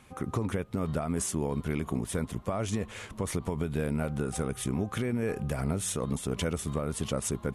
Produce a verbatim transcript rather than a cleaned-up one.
Konkretno, dame su ovom prilikom u centru pažnje posle pobede nad selekcijom Ukrajine. Danas, odnosno večeras u dvadeset časova i